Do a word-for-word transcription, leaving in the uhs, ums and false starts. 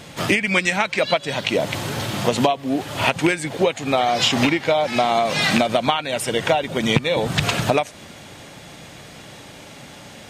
ili mwenye haki apate haki yake, kwa sababu hatuwezi kuwa tunashughulika na, na dhamana ya serikali kwenye eneo halafu